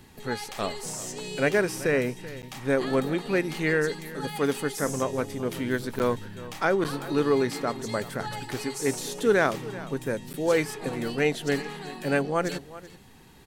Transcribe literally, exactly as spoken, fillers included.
Press Us. And I gotta say that when we played it here for the first time on Alt Latino a few years ago, I was literally stopped in my tracks because it, it stood out with that voice and the arrangement, and I wanted